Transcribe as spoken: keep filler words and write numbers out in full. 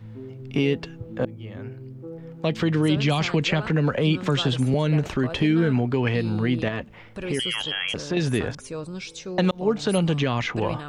it again. I'd like for you to read Joshua chapter number eight, verses one through two, and we'll go ahead and read that. Here it says this. And the Lord said unto Joshua,